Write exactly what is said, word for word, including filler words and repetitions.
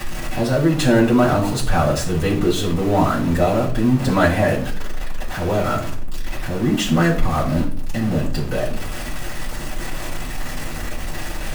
As I returned to my uncle's palace, the vapors of the wine got up into my head. However, I reached my apartment and went to bed.